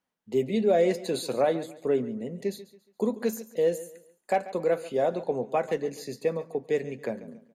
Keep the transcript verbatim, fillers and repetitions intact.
Debido a estos rayos prominentes, Crookes es cartografiado como parte del sistema copernicano.